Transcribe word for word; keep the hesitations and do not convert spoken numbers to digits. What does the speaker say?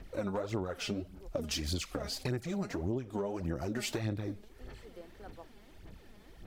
and resurrection of Jesus Christ. And if you want to really grow in your understanding